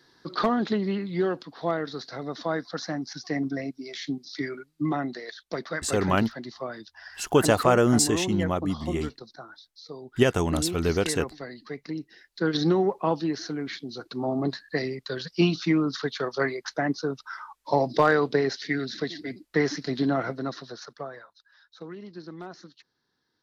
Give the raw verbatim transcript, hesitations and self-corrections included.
Currently, Europe requires us to have a five percent sustainable aviation fuel mandate by twenty twenty-five. Scoția afară însă și inima Bibliei. Iată un astfel de verset. There's no obvious solutions at the moment. There's e-fuels which are very expensive or bio-based fuels which we basically do not have enough of a supply of. So really there's a massive